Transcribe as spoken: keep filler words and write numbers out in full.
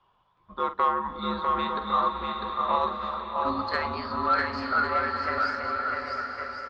The time is made up of all Chinese words or letters.